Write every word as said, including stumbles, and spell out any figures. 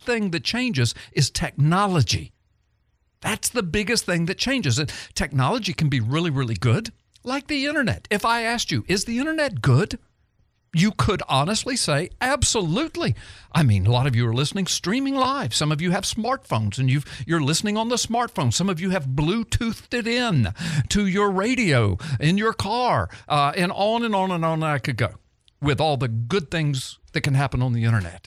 thing that changes is technology. That's the biggest thing that changes. And technology can be really, really good, like the internet. If I asked you, is the internet good? You could honestly say, absolutely. I mean, a lot of you are listening streaming live. Some of you have smartphones and you've, you're listening on the smartphone. Some of you have Bluetoothed it in to your radio, in your car, uh, and on and on and on I could go with all the good things that can happen on the internet.